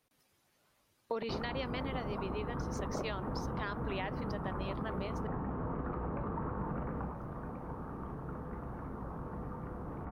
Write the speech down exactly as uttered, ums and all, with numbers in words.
Originàriament era dividida en sis seccions, que ha ampliat fins a tenir-ne més de